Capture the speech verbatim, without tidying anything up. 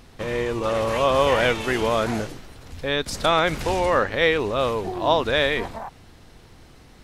Halo, everyone. It's time for Halo all day.